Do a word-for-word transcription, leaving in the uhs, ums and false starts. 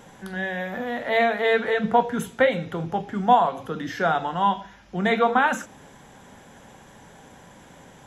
eh, è, è, è un po' più spento, un po' più morto, diciamo, no? Un Elon Musk